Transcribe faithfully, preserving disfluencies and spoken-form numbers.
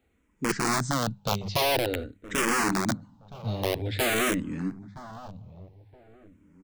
我是来自北京的赵亚楠，呃，我是一个演员。